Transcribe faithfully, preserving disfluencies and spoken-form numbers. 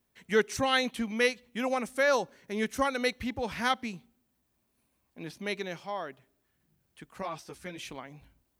You're trying to make, you don't want to fail, and you're trying to make people happy. And it's making it hard to cross the finish line.